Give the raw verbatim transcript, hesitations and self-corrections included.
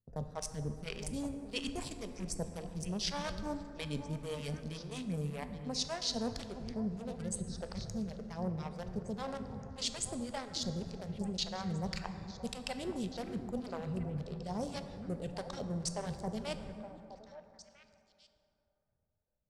ترخصنا بالفائزين لإتاحة الفرصة لتنفيذ مشروعاتهم من البداية للنهاية. مشروع الشراكة اللي بتقوم بيه مدرسة الشركات بالتعاون مع وزارة التضامن مش بس بيدعم الشباب في تنفيذ مشاريعهم الناجحة، لكن كمان بيهتم بكل مواهبهم الإبداعية والارتقاء بمستوى الخدمات